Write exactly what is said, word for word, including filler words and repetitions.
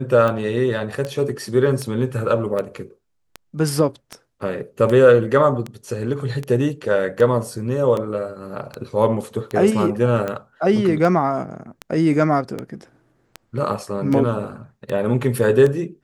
انت يعني ايه يعني خدت شويه اكسبيرينس من اللي انت هتقابله بعد كده. بالظبط. هاي طب هي الجامعه بت- بتسهل لكم الحته دي كجامعه صينيه، ولا الحوار مفتوح كده؟ اصلا اي عندنا اي ممكن. جامعة اي جامعة بتبقى كده. لا اصلا الموضوع عندنا يعني ممكن في اعدادي